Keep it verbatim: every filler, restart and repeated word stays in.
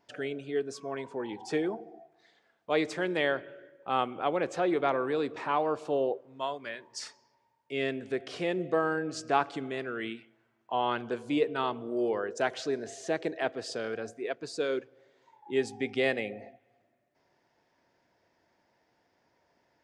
screen here this morning for you too. While you turn there, um, I want to tell you about a really powerful moment in the Ken Burns documentary on the Vietnam War. It's actually in the second episode, as the episode is beginning.